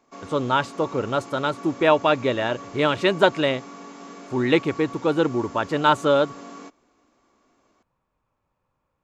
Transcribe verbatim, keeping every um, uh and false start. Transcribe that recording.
ताचो नाश्तो करनासतनाच तूं पेंवपाक गेल्यार हें अशेंच जातलें. फुडले खेपे तुका जर बुडपाचें नासत